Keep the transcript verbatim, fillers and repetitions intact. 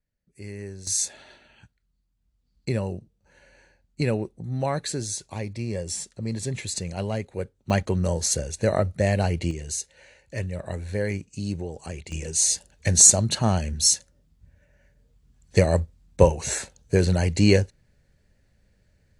is, you know, you know, Marx's ideas. I mean, it's interesting. I like what Michael Mills says. There are bad ideas and there are very evil ideas. And sometimes there are both. There's an idea